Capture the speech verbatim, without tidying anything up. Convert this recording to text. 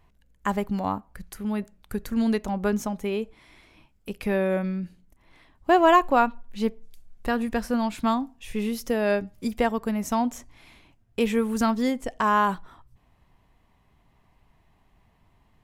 avec moi, que tout le monde, que tout le monde est en bonne santé et que... Ouais, voilà quoi, j'ai perdu personne en chemin, je suis juste euh, hyper reconnaissante et je vous invite à